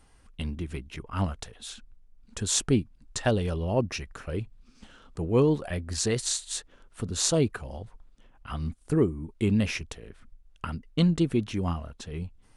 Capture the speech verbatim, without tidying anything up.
individualities. To speak teleologically, the world exists for the sake of and through initiative, and individuality